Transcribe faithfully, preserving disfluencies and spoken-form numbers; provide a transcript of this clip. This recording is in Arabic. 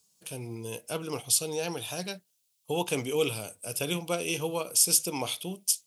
كان قبل ما الحصان يعمل حاجة هو كان بيقولها، أتاريهم بقى إيه هو system محطوط